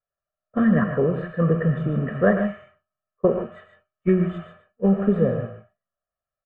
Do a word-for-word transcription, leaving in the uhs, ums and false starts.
Pineapples can be consumed fresh, cooked, juiced or preserved.